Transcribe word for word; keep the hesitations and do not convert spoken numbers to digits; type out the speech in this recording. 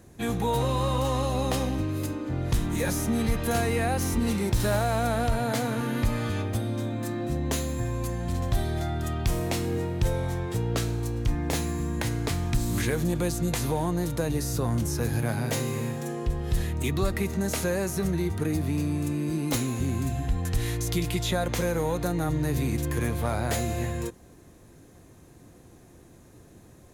Любов, ясні літа, ясні літа. Вже в небесні дзвони вдалі сонце грає, і блакить несе землі привіт. Скільки чар природа нам не відкриває.